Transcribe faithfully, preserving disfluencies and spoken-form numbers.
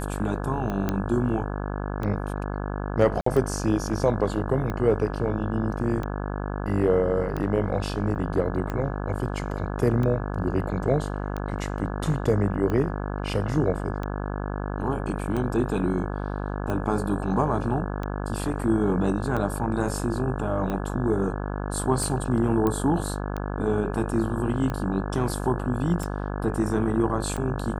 tu l'atteins en deux mois. Mm. Mais après, en fait, c'est c'est simple parce que comme on peut attaquer en illimité et, euh, et même enchaîner les guerres de clans, en fait, tu prends tellement de récompenses que tu peux tout améliorer chaque jour, en fait. Ouais, et puis même, t'as t'as le, t'as le pass de combat maintenant qui fait que bah, déjà à la fin de la saison, t'as en tout euh, soixante millions de ressources. Euh, t'as tes ouvriers qui vont quinze fois plus vite, t'as tes améliorations qui